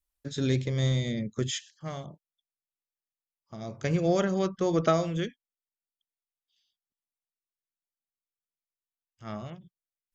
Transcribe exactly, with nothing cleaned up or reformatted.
से लेके मैं कुछ, हाँ। हाँ, कहीं और हो तो बताओ मुझे। हाँ।